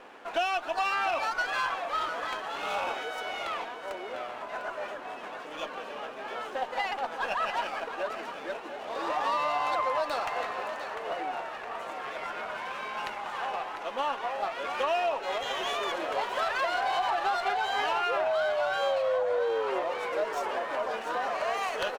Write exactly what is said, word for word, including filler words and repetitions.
Go, come on! Come on, let's go!